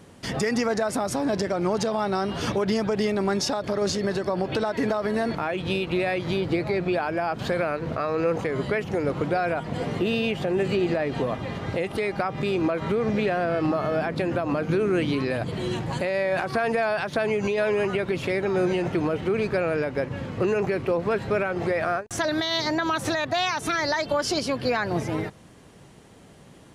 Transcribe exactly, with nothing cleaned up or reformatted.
जंहिंजी वजह सां असांजा जेका नौजवान आहिनि उहो ॾींहं ब ॾींहं मंशा फरोशी में जेको मुब्तला थींदा वञनि। आई जी डी आई जी जेके बि आला अफ़सर आहिनि ऐं उन्हनि ते रिक्वेस्ट कंदो ख़ुदा हीअ सनदी इलाइक़ो आहे, हिते काफ़ी मज़दूर बि अचनि था मज़दूर जे लाइ, ऐं असांजा असांजूं नियाणियूं जेके शहर में वञनि थियूं मज़दूरी करण लॻनि उन्हनि खे तोहफ़त फ़राहम कया। असल में इन मसइले ते असां इलाही कोशिशूं कयूं आहिनि।